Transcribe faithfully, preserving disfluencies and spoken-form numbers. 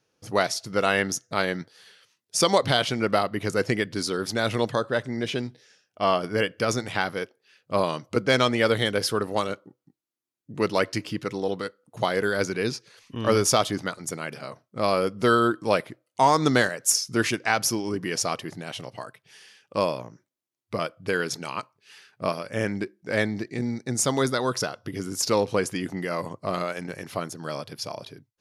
Northwest that I am I am somewhat passionate about because I think it deserves national park recognition. Uh, that it doesn't have it, um, but then on the other hand, I sort of want to would like to keep it a little bit quieter as it is. Mm. Are the Sawtooth Mountains in Idaho? Uh, they're like on the merits. There should absolutely be a Sawtooth National Park, um, but there is not. Uh, and and in in some ways that works out because it's still a place that you can go uh, and and find some relative solitude.